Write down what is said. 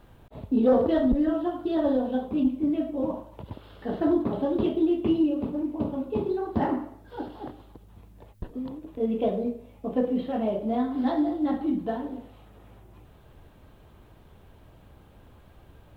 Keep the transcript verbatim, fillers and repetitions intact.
Il a perdu l'argentière, l'argentière qui tenait pas. Quand ça vous prend, ça vous casse les pieds, ça vous prend, ça vous casse longtemps. C'est des cadets. On ne fait plus ça maintenant. On n'a plus de balles.